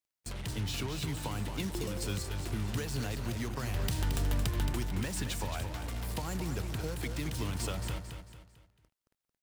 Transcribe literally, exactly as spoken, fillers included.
ensures you find influencers who resonate with your brand. With Messagefy, finding the perfect influencer